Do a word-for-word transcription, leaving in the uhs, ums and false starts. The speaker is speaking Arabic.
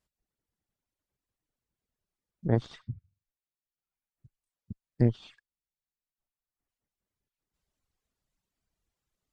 ماشي. ماشي.